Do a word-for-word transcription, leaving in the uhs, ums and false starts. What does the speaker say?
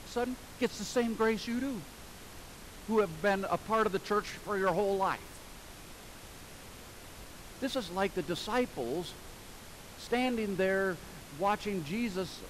sudden gets the same grace you do, who have been a part of the church for your whole life. This is like the disciples standing there watching Jesus